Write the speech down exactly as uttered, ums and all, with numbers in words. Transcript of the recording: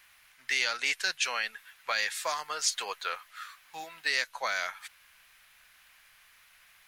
They are later joined by a farmer's daughter, whom they acquire.